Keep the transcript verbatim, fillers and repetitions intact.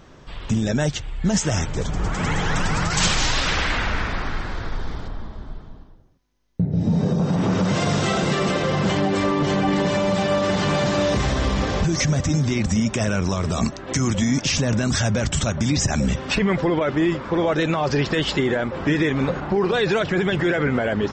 Dinlemek məsləhətdir. Hükümetin verdiği kararlardan, gördüğü işlerden haber tutabilirsen mi? Kimin pulu var? Bir pulu var deyil, nazirlikdə işləyirəm. Bir deyil, burada icra hakimiyyəti mən görə bilmərəm.